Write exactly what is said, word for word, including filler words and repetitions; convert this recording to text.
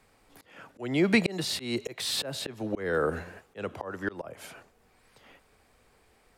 When you begin to see excessive wear in a part of your life,